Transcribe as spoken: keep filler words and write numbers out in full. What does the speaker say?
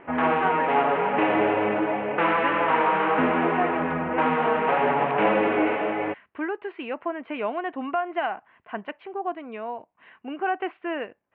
블루투스 이어폰은 제 영혼의 동반자, 단짝 친구거든요. 뭉크라테스,